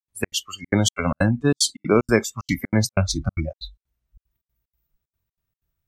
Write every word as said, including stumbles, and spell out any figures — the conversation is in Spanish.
de exposiciones permanentes y dos de exposiciones transitorias.